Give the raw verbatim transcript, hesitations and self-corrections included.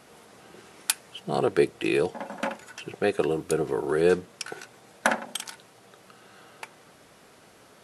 It's not a big deal. Just make a little bit of a rib.